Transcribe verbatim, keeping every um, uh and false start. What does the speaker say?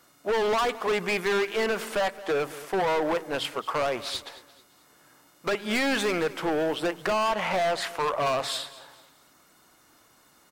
will likely be very ineffective for our witness for Christ. But using the tools that God has for us